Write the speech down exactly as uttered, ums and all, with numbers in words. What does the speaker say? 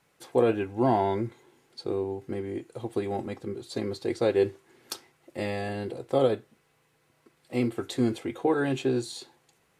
what I did wrong, so maybe hopefully you won't make the same mistakes I did. And I thought I'd aim for two and three quarter inches,